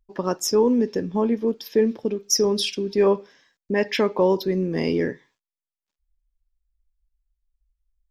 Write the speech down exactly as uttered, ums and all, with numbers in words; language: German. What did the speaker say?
Kooperation mit dem Hollywood-Filmproduktionsstudio Metro-Goldwyn-Mayer.